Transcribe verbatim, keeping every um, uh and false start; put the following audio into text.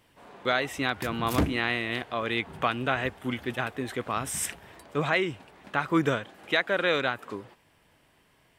Guys यहाँ पे हम मामा के आए हैं और एक बंदा है पुल पे, जाते हैं उसके पास। तो भाई ताको इधर, क्या कर रहे हो रात को?